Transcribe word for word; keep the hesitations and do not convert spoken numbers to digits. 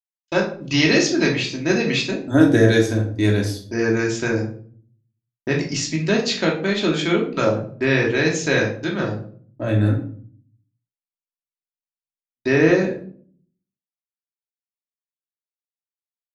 Sen D R S mi demiştin? Ne demiştin? Ha, D R S. D R S. D R S. Yani isminden çıkartmaya çalışıyorum da. D R S değil mi? Aynen. D